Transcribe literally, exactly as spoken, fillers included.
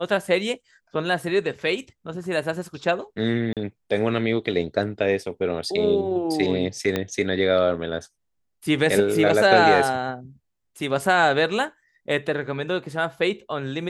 otra serie son las series de Fate. No sé si las has escuchado. Mm, tengo un amigo que le encanta eso, pero sí, sí, sí, sí, no he llegado a dármelas. Si, ves, si, vas a, si vas a verla, eh, te recomiendo que se llama Fate Unlimited.